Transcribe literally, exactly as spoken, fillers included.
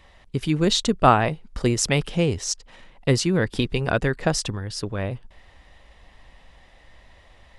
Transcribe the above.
If you wish to buy, please make haste, as you are keeping other customers away.